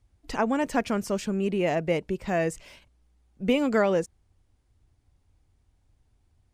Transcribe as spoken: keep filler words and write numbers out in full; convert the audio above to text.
I want to touch on social media a bit because being a girl is